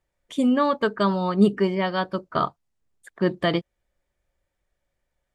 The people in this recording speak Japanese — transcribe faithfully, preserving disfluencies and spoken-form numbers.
昨日とかも肉じゃがとか作ったり。